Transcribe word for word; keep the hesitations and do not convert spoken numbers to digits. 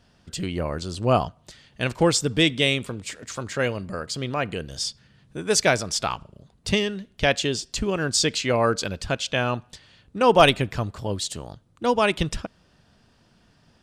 two yards as well. And, of course, the big game from from Treylon Burks. I mean, my goodness. This guy's unstoppable. ten catches, two hundred six yards, and a touchdown. Nobody could come close to him. Nobody can touch